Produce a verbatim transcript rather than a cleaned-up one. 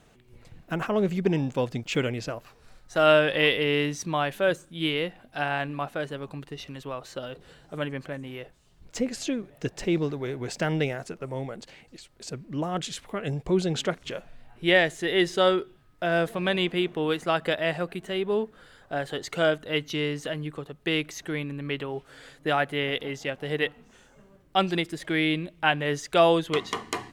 And how long have you been involved in Showdown yourself? So it is my first year and my first ever competition as well. So I've only been playing a year. Take us through the table that we're, we're standing at at the moment. It's, it's a large, it's quite an imposing structure. Yes, it is. So uh, for many people, it's like an air hockey table. Uh, so it's curved edges and you've got a big screen in the middle. The idea is you have to hit it underneath the screen and there's goals which